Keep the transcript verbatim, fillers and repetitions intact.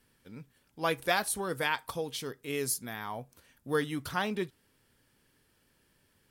Like, that's where that culture is now, where you kind of